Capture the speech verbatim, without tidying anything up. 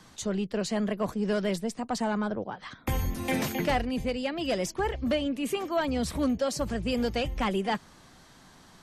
ocho litros se han recogido desde esta pasada madrugada. Carnicería Miguel Escuer, veinticinco años juntos ofreciéndote calidad.